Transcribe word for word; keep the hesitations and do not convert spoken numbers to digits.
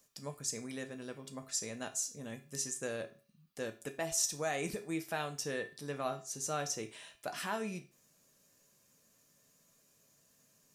democracy, and we live in a liberal democracy, and that's, you know, this is the the the best way that we've found to, to live our society. But how you